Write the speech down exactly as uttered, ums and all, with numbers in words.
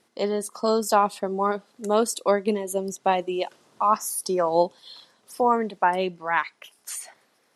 It is closed off from more, most organisms by the ostiole formed by bracts.